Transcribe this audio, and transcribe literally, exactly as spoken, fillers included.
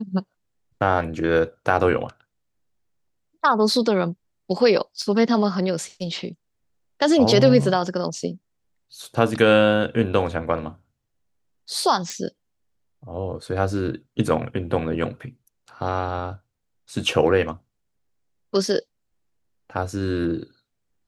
那你觉得大家都有吗？大多数的人不会有，除非他们很有兴趣。但是你绝对会知哦，道这个东西，它是跟运动相关的吗？算是哦，所以它是一种运动的用品。它是球类吗？不是？它是